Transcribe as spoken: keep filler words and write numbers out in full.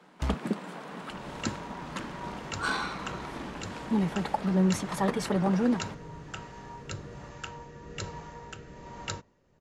Non mais faut quand même aussi pas s'arrêter sur les bandes jaunes.